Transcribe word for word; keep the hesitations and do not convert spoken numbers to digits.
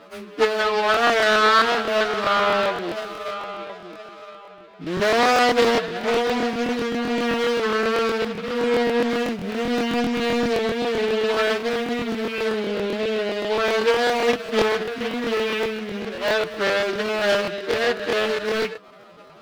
أفلا تتذكرون